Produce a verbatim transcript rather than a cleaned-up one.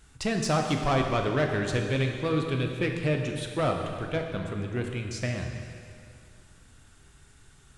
Tents occupied by the wreckers had been enclosed in a thick hedge of scrub to protect them from the drifting sand.